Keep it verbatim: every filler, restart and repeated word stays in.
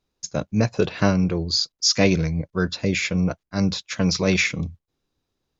that method handles scaling, rotation, and translation.